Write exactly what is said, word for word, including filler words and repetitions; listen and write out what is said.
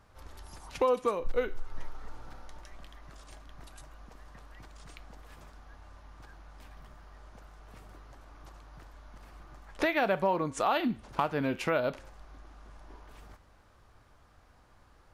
Pasa, eh. Digga, der baut uns ein. Hat er eine Trap?